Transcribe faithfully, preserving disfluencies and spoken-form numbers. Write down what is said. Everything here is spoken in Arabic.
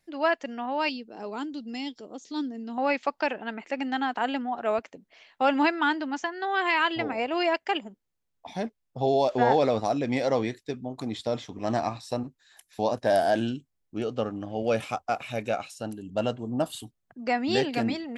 عنده وقت ان هو يبقى وعنده دماغ اصلا ان هو يفكر انا محتاج ان انا اتعلم واقرا واكتب. هو المهم عنده مثلا ان هو هيعلم هو عياله وياكلهم. حلو. هو ف وهو لو اتعلم يقرا ويكتب ممكن يشتغل شغلانه احسن في وقت اقل، ويقدر ان هو يحقق حاجه احسن للبلد ولنفسه. جميل لكن جميل،